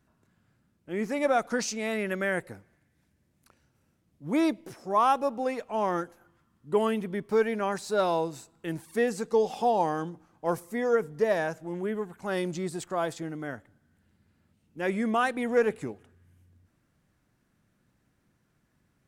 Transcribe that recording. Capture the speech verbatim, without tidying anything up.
Now, you think about Christianity in America, we probably aren't going to be putting ourselves in physical harm or fear of death when we proclaim Jesus Christ here in America. Now, you might be ridiculed.